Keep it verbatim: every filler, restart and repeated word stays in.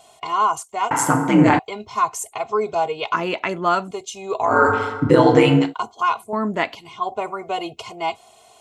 ask. That's something that impacts everybody. I, I love that you are building a platform that can help everybody connect